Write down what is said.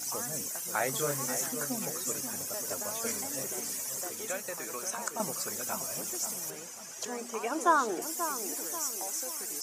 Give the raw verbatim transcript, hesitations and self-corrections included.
아이즈원님의 상큼 목소리 닮았다고 하셨는데 일할 때도 이런 상큼한 목소리가 나와요? 저희 되게 항상